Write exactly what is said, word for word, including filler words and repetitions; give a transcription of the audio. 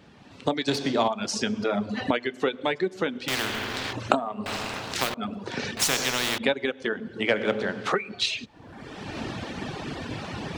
let me just be honest. And um, my good friend, my good friend Peter um, Putnam said, you know, you got to get up there. You got to get up there and preach.